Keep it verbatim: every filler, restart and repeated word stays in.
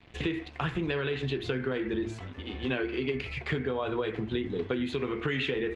fifty, I think their relationship's so great that it's, you know, it, it could go either way completely, but you sort of appreciate it